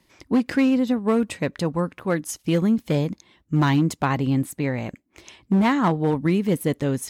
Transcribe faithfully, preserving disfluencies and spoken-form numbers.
We created a road trip to work towards feeling fit, mind, body, and spirit. Now we'll revisit those